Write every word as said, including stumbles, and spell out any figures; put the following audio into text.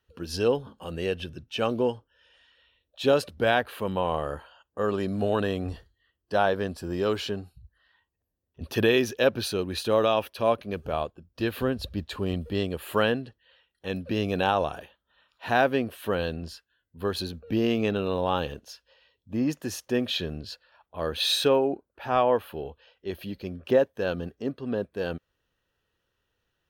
Brazil, on the edge of the jungle. Just back from our early morning dive into the ocean. In today's episode, we start off talking about the difference between being a friend and being an ally. Having friends versus being in an alliance. These distinctions are so powerful if you can get them and implement them